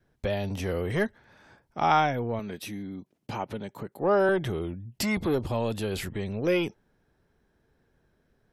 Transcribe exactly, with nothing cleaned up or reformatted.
Banjo here. I wanted to pop in a quick word to deeply apologize for being late.